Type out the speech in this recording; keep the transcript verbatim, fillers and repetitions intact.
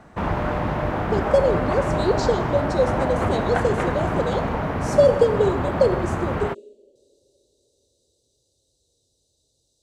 పక్కన ఉన్న sweet shop నుంచి వస్తున్న సమోసా సువాసన స్వర్గంలో ఉన్నట్టు అనిపిస్తుంది.